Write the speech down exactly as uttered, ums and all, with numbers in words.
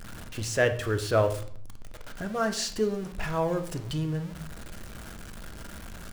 She said to herself, "Am I still in the power of the demon?"